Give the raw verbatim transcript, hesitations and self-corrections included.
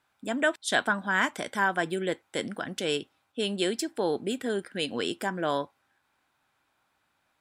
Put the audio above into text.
Giám đốc Sở Văn hóa, Thể thao và Du lịch tỉnh Quảng Trị, hiện giữ chức vụ Bí thư huyện ủy Cam Lộ.